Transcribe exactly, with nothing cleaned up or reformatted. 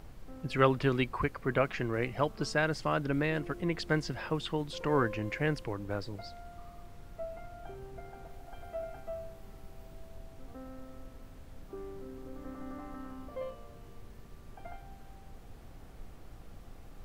Its relatively quick production rate helped to satisfy the demand for inexpensive household storage and transport vessels.